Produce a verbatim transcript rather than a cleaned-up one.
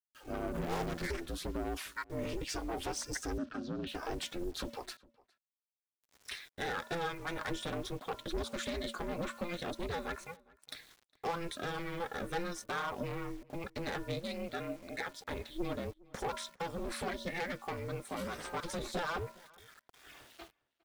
arbeite in Düsseldorf. Ich sag mal, was ist deine persönliche Einstellung zum Pott? Ja, äh, meine Einstellung zum Pott, ich muss gestehen, ich komme ursprünglich aus Niedersachsen. Und ähm, wenn es da um, um N R W ging, dann gab es eigentlich nur den Pott, auch bevor ich hierher gekommen bin, vor über zwanzig Jahren.